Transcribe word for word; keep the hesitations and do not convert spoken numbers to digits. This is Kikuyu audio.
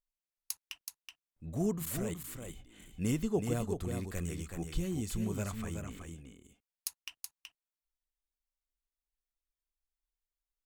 Good Friday nä thigũkũ ya gũtũririkania gĩkuũ kĩa Yesu mũtharabai-inĩ.